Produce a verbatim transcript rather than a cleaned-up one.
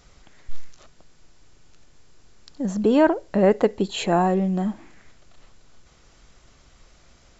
сбер это печально